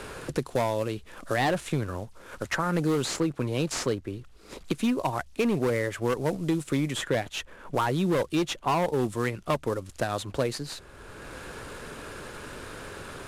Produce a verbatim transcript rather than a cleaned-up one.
the quality, or at a funeral, or trying to go to sleep when you ain't sleepy, if you are anywheres where it won't do for you to scratch, why you will itch all over in upward of a thousand places.